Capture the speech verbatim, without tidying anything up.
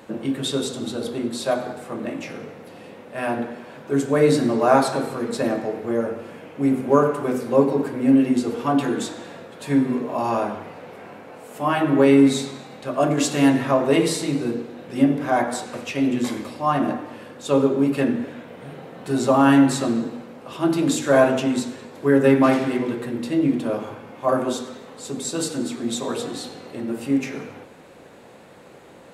and ecosystems as being separate from nature. And there's ways in Alaska, for example, where we've worked with local communities of hunters to uh, find ways to understand how they see the, the impacts of changes in climate so that we can design some hunting strategies where they might be able to continue to harvest subsistence resources in the future.